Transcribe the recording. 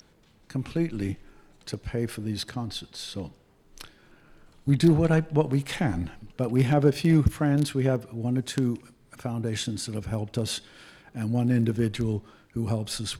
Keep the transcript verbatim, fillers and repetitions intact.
completely to pay for these concerts. So we do what I what we can, but we have a few friends. We have one or two foundations that have helped us, and one individual who helps us